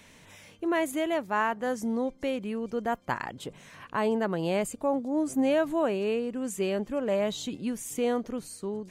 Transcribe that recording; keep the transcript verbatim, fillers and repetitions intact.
e mais elevadas no período da tarde. Ainda amanhece com alguns nevoeiros entre o leste e o centro-sul